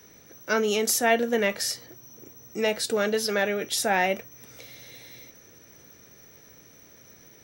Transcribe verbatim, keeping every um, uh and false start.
on the inside of the next next one, doesn't matter which side.